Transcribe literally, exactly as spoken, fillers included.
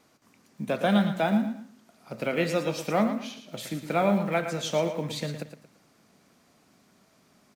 De tant en tant, a través de dos troncs, es filtrava un raig de sol com si entrés.